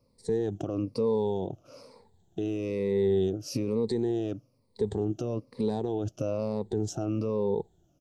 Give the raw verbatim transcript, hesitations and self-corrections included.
Sí, de pronto, eh, si uno no tiene de pronto claro o está pensando